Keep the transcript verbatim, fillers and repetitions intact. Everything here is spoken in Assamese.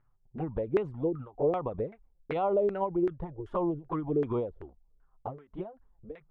মোৰ বেগেজ লোড নকৰাৰ বাবে এয়াৰলাইনৰ বিৰুদ্ধে গোচৰ ৰুজু কৰিবলৈ গৈ আছোঁ আৰু এতিয়া বেগ